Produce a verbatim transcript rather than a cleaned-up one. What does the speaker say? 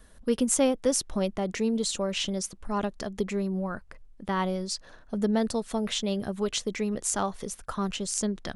We can say at this point that dream distortion is the product of the dream work, that is, of the mental functioning of which the dream itself is the conscious symptom.